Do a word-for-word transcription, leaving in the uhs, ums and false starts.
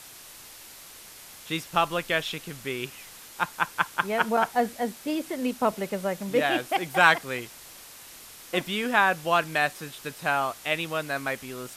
She's public as she can be. Yeah, well, as as decently public as I can be. Yes, exactly. If you had one message to tell anyone that might be listening